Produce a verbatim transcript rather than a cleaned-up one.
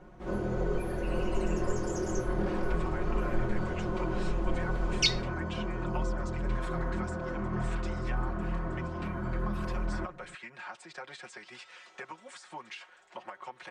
Dadurch tatsächlich der Berufswunsch nochmal komplett